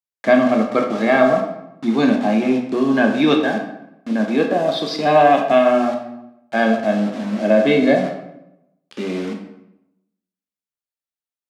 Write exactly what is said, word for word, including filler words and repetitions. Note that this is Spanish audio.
cercanos a los cuerpos de agua, y bueno, ahí hay toda una biota, una biota asociada a, a, a, a la vega, que